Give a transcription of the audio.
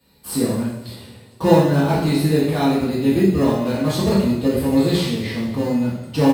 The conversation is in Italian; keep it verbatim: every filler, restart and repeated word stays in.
con artisti del calibro di David Bromberg, ma soprattutto le famose session con John